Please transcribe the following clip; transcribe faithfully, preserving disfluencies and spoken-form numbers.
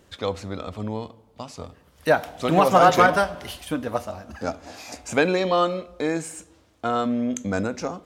Ich glaube, sie will einfach nur Wasser. Ja, Soll du machst mal weiter, ich schütte dir Wasser ein. Ja. Sven Lehmann ist ähm, Manager